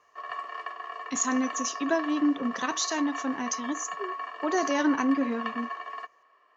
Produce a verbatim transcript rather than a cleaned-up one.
Es handelt sich überwiegend um Grabsteine von Altaristen oder deren Angehörigen.